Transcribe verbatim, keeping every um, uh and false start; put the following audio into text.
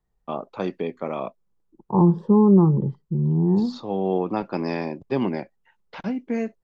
あ、台北から。あ、そうなんですね。そう、なんかね、でもね、台北っ